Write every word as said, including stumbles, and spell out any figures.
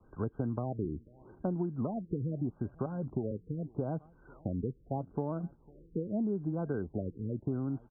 Rick and Bobby, and we'd love to have you subscribe to our podcast on this platform or any of the others like iTunes,